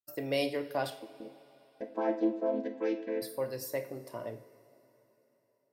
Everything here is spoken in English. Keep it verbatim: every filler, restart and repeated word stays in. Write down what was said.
the major casualty, departing from the breakers for the second time.